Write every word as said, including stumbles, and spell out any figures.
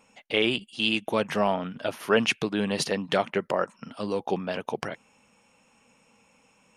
A. E. Gaudron, a French balloonist, and Doctor Barton, a local medical practitioner.